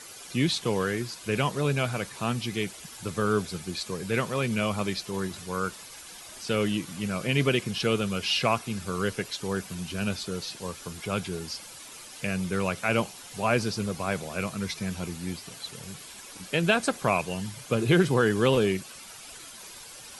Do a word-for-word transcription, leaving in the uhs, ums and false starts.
few stories. They don't really know how to conjugate the verbs of these stories. They don't really know how these stories work. So, you you know, anybody can show them a shocking, horrific story from Genesis or from Judges, and they're like, I don't, why is this in the Bible? I don't understand how to use this, right? And that's a problem, but here's where he really